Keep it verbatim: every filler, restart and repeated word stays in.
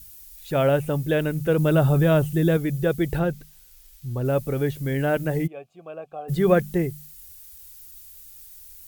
शाळा संपल्यानंतर मला हव्या असलेल्या विद्यापीठात मला प्रवेश मिळणार नाही याची मला काळजी वाटते.